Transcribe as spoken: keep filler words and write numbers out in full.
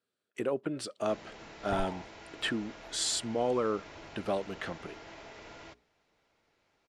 it opens up um, to smaller development company.